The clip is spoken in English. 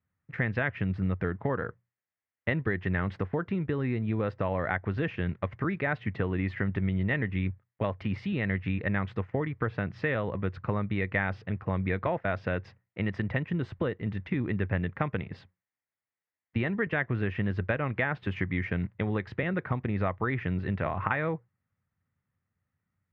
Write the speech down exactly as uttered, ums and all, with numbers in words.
transactions in the third quarter. Enbridge announced the fourteen billion U S dollar acquisition of three gas utilities from Dominion Energy, while T C Energy announced a forty percent sale of its Columbia Gas and Columbia Gulf assets in its intention to split into two independent companies. The Enbridge acquisition is a bet on gas distribution and will expand the company's operations into Ohio,